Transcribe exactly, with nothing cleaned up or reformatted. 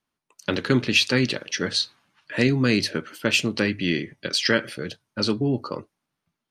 An accomplished stage actress, Hale made her professional debut at Stratford as a walk-on.